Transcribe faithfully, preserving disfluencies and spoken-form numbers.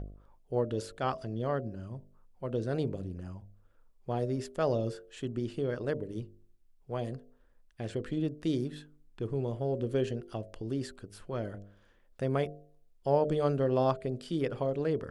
Or does Scotland Yard know, or does anybody know, why these fellows should be here at liberty, when, as reputed thieves, to whom a whole division of police could swear, they might all be under lock and key at hard labor?